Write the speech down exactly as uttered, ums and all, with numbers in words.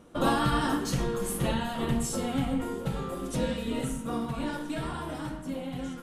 Starać się, gdzie jest moja wiara.